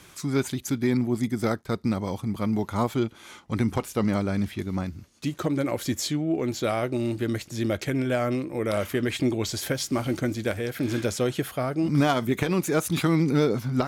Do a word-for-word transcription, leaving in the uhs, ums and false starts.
zusätzlich zu denen, wo Sie gesagt hatten, aber auch in Brandenburg-Havel und in Potsdam ja alleine vier Gemeinden. Die kommen dann auf Sie zu und sagen, wir möchten Sie mal kennenlernen oder wir möchten ein großes Fest machen, können Sie da helfen? Sind das solche Fragen? Na, wir kennen uns erstens schon äh,